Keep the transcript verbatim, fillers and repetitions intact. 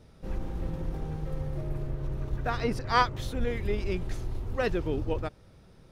That is absolutely incredible what that